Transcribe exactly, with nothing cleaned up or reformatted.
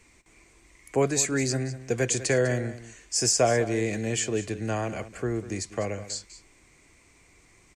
For this reason, the Vegetarian Society initially did not approve these products.